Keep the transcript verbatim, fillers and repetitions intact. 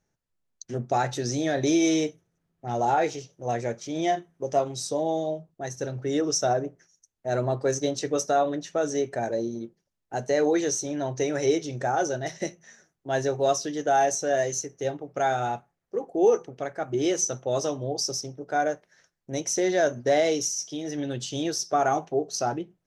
no pátiozinho ali, na laje, lajotinha, botava um som mais tranquilo, sabe? Era uma coisa que a gente gostava muito de fazer, cara. E até hoje, assim, não tenho rede em casa, né? Mas eu gosto de dar essa, esse tempo para o corpo, para a cabeça, pós-almoço, assim, para o cara, nem que seja dez quinze minutinhos, parar um pouco, sabe?